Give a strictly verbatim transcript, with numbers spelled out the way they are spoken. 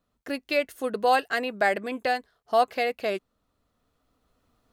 cricket, football आनी badminton हो खेळ खेळ